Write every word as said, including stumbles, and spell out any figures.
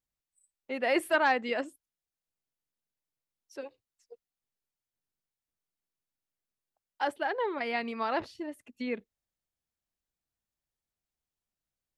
ايه ده؟ ايه السرعة دي اصلا؟ شوف، اصل انا ما يعني ما اعرفش ناس كتير.